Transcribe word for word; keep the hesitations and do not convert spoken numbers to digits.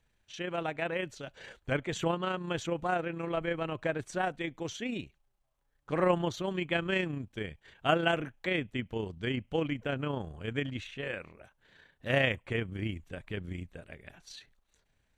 faceva la carezza perché sua mamma e suo padre non l'avevano carezzato, e così, cromosomicamente, all'archetipo dei Politano e degli Scerra. Eh, che vita, che vita, ragazzi.